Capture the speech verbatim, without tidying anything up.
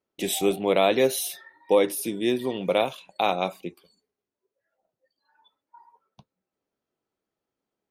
De suas muralhas, pode-se vislumbrar a África.